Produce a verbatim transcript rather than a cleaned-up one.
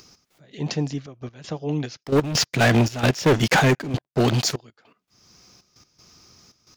Bei intensiver Bewässerung des Bodens bleiben Salze wie Kalk im Boden zurück.